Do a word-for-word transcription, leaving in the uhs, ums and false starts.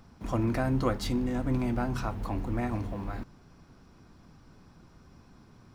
ผลการตรวจชิ้นเนื้อเป็นไงบ้างครับของคุณแม่ของผมอะ